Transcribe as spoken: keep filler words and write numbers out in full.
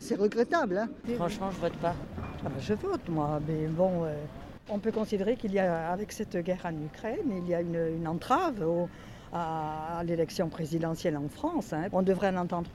C'est regrettable, hein. Franchement, je vote pas. Ah ben, je vote, moi, mais bon, euh, on peut considérer qu'il y a, avec cette guerre en Ukraine, il y a une, une entrave au, à l'élection présidentielle en France, hein. On devrait en entendre